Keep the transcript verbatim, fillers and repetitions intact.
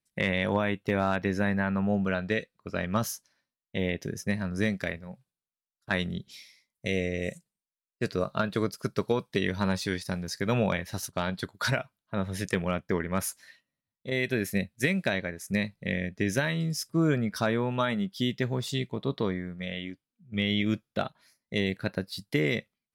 えー、お相手はデザイナーのモンブランでございます。えっとですね、あの前回の回に、えー、ちょっとアンチョコ作っとこうっていう話をしたんですけども、えー、早速アンチョコから話させてもらっております。えっとですね、前回がですね、えー、デザインスクールに通う前に聞いてほしいことという銘打った、えー、形で、